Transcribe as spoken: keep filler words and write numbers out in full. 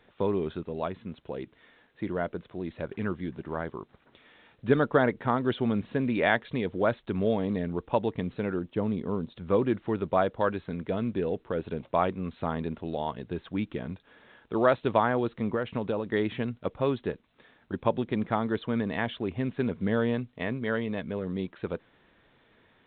photos of the license plate. Cedar Rapids police have interviewed the driver. Democratic Congresswoman Cindy Axne of West Des Moines and Republican Senator Joni Ernst voted for the bipartisan gun bill President Biden signed into law this weekend. The rest of Iowa's congressional delegation opposed it. Republican Congresswomen Ashley Hinson of Marion and Marionette Miller Meeks of